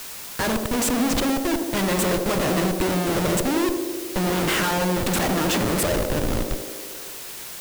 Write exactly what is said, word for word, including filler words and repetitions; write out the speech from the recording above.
out of place in his judgment, and there's like what that might be in your resume, and then how does that naturally like